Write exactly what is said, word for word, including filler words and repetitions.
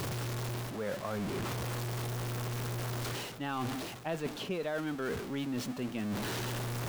Where are you? Now, as a kid, I remember reading this and thinking,